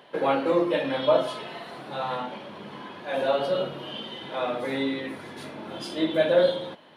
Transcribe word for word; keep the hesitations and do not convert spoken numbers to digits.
one to ten members, uh, and also uh, we sleep better.